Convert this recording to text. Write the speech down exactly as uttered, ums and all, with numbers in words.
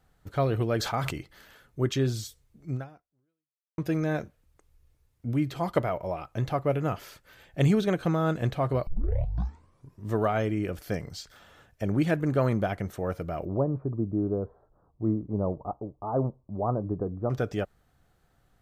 of color who likes hockey, which is not something that we talk about a lot and talk about enough. And he was going to come on and talk about a variety of things. And we had been going back and forth about when should we do this. We, you know, I, I wanted to jump at the